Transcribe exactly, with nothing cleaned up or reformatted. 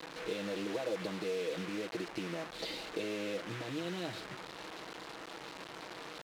en el lugar donde vive Cristina. Eh, mañana